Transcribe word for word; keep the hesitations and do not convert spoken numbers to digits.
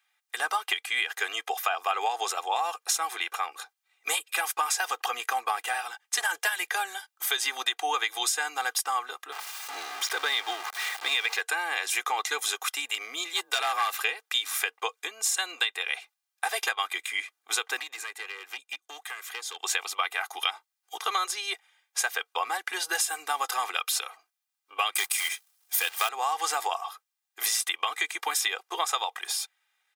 La Banque Q est reconnue pour faire valoir vos avoirs sans vous les prendre. Mais quand vous pensez à votre premier compte bancaire, tu sais, dans le temps à l'école, là, vous faisiez vos dépôts avec vos scènes dans la petite enveloppe. Là. Mmh, c'était bien beau. Mais avec le temps, ce vieux compte-là vous a coûté des milliers de dollars en frais, puis vous ne faites pas une scène d'intérêt. Avec la Banque Q, vous obtenez des intérêts élevés et aucun frais sur vos services bancaires courants. Autrement dit, ça fait pas mal plus de scènes dans votre enveloppe, ça. Banque Q. Faites valoir vos avoirs. Visitez banque q point c a pour en savoir plus.